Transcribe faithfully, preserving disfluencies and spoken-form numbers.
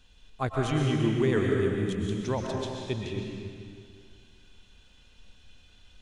I presume you grew weary of the amusement and dropped it, didn't you?